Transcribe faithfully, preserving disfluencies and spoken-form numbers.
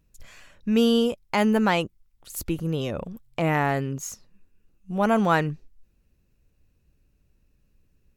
Me and the mic speaking to you, and one-on-one,